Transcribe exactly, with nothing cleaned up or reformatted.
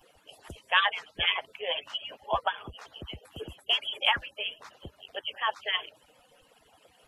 God is that good. He will allow you to do any and everything, but you have to